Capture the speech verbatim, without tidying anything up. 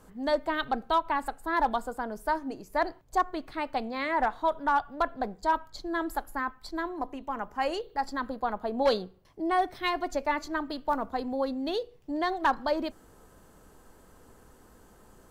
nơi ca bẩn to ca sặc xaរបស់សិស្សានុសិស្សនិស្សិតចាប់ពីខែកញ្ញារហូតដល់បិទបញ្ចប់ឆ្នាំសិក្សាឆ្នាំពីរពាន់ยี่สิบដល់ឆ្នាំពីរពាន់ยี่สิบเอ็ดនៅខែវិច្ឆិកាឆ្នាំពីរពាន់ยี่สิบเอ็ดនេះនឹងដើម្បីរៀប